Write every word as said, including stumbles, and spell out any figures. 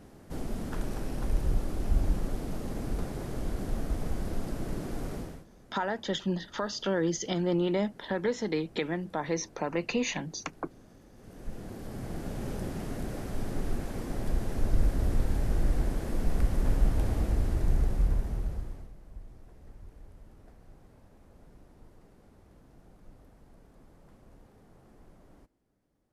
Politicians' first stories and the needed publicity given by his publications.